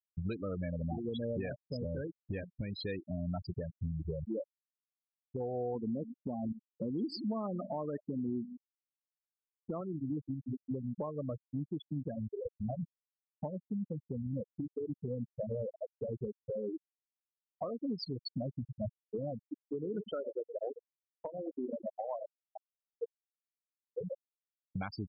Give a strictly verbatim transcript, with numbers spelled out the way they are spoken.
Luke Lowe man of the match. Yeah, so, yeah, clean sheet and massive game for him again. Yeah. So the next one, and this one I reckon is going into this is one of the most interesting games of the month. Constant from swimming at two thirty-four and Taylor at J J Perry. I reckon it's just smoking to catch the ground. We need to show that they're older. Probably be on the high. Massive